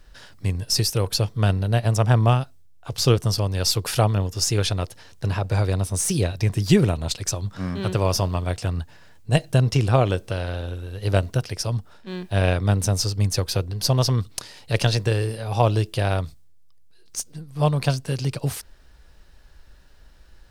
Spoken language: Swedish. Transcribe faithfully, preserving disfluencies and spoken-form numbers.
min syster också. Men när ensam hemma, absolut en sån jag såg fram emot att se och kände att den här behöver jag nästan se. Det är inte jul annars liksom. Mm. Att det var sån man verkligen, nej, den tillhör lite eventet liksom. Mm. Eh, men sen så minns jag också att sådana som jag kanske inte har lika, var nog kanske inte lika ofta